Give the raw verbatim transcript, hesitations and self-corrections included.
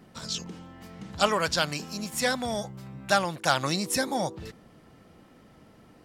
Allora Gianni, iniziamo da lontano, iniziamo